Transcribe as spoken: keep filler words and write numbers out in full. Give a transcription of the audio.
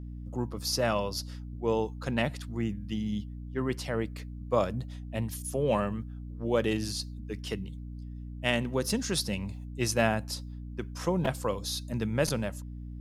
group of cells will connect with the ureteric bud and form what is the kidney. And what's interesting is that the pronephros and the mesonephros